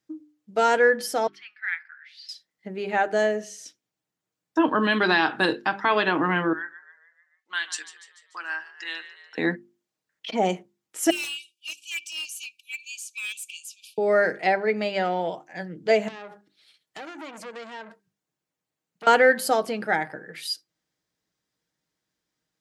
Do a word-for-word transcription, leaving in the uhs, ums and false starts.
buttered saltine crackers. Have you had those? Don't remember that, but I probably don't remember much of what I did there. Okay. So we like to bring these baskets for every meal, and they have other things where they have buttered saltine crackers.